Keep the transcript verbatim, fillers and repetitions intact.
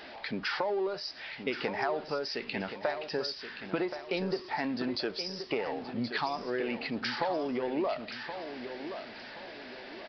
control us, it can help us, it can affect us, but it's independent of skill. You can't really control your luck.